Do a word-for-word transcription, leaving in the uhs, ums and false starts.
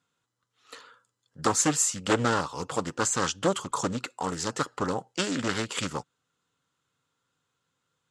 Dans celle-ci, Gaimard reprend des passages d'autres chroniques en les interpolant et les réécrivant.